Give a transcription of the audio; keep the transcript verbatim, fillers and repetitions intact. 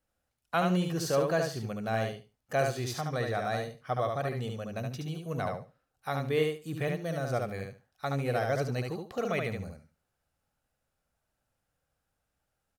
आंनि गोसोआव गाज्रि मोननाय, गाज्रि सामलायजानाय हाबाफारिनि मोन्दांथिनि उनाव आं बे इभेन्ट मेनेजारनो आंनि रागा जोंनायखौ फोरमायदोंमोन।